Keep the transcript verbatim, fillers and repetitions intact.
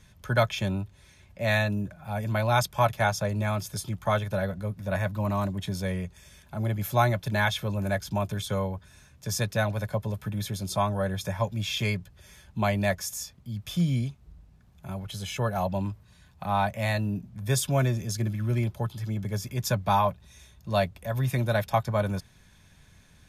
production. And uh, in my last podcast, I announced this new project that I go, that I have going on, which is a, I'm going to be flying up to Nashville in the next month or so to sit down with a couple of producers and songwriters to help me shape my next E P, uh, which is a short album. Uh, and this one is, is going to be really important to me because it's about like everything that I've talked about in this.